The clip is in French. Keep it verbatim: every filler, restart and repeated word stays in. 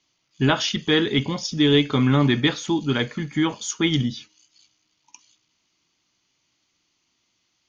L'archipel est considéré comme l'un des berceaux de la culture swahili.